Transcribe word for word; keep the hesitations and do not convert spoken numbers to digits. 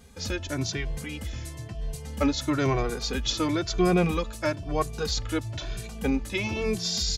message and say pre underscore daemon R S H. So let's go ahead and look at what the script contains.